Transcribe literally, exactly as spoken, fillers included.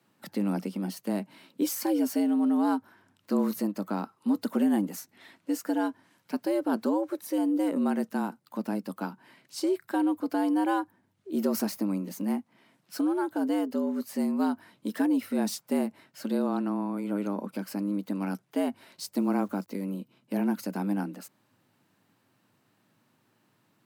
っていうのができまして、一切野生のものは動物園とか持ってこれないんです。ですから例えば動物園で生まれた個体とか飼育下の個体なら移動させてもいいんですね。その中で動物園はいかに増やしてそれをあのいろいろお客さんに見てもらって知ってもらうかというふうにやらなくちゃダメなんです。